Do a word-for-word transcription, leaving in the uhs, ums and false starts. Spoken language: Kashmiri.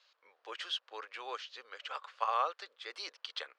بہٕ چھُس پُرجوش زِ مےٚ چھُ اکھ فعال تہٕ جدید کچن۔